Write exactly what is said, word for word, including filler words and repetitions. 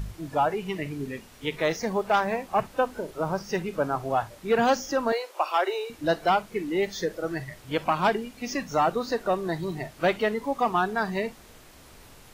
गाड़ी ही नहीं मिलेगी। ये कैसे होता है, अब तक रहस्य ही बना हुआ है। ये रहस्यमय पहाड़ी लद्दाख के लेह क्षेत्र में है। ये पहाड़ी किसी जादू से कम नहीं है। वैज्ञानिकों का मानना है